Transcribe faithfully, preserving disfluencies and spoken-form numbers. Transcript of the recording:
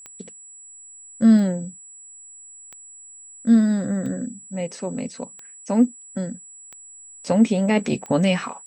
嗯嗯嗯嗯嗯，没错没错，总嗯总体应该比国内好。